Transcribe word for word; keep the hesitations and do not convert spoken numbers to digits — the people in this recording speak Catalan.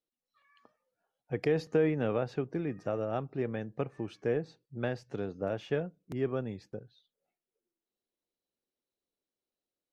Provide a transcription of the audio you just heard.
Aquesta eina va ser utilitzada àmpliament per fusters, mestres d'aixa i ebenistes.